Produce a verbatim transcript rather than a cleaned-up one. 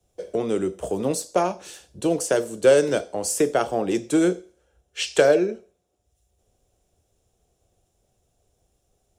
on ne le prononce pas. Donc, ça vous donne, en séparant les deux, shtel,